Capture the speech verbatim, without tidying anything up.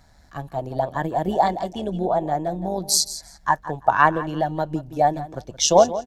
Ang kanilang ari-arian ay tinubuan na ng molds at kung paano nila mabigyan ng proteksyon